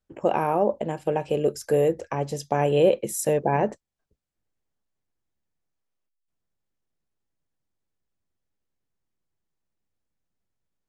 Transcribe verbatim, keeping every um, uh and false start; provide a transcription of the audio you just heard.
put out and I feel like it looks good, I just buy it. It's so bad.